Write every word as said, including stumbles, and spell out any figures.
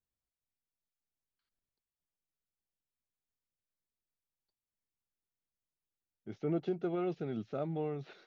Están ochenta varos en el Sanborns.